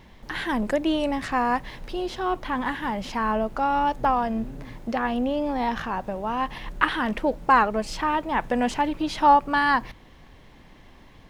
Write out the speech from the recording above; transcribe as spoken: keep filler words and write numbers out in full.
อาหารก็ดีนะคะพี่ชอบทั้งอาหารเช้าแล้วก็ตอน dining เลยอะค่ะแบบว่าอาหารถูกปากรสชาติเนี่ยเป็นรสชาติที่พี่ชอบมาก